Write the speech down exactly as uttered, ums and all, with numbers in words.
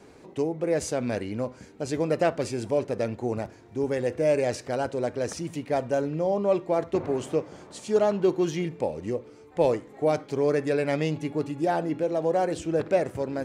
Ottobre a San Marino. La seconda tappa si è svolta ad Ancona, dove l'Eterea ha scalato la classifica dal nono al quarto posto, sfiorando così il podio. Poi quattro ore di allenamenti quotidiani per lavorare sulle performance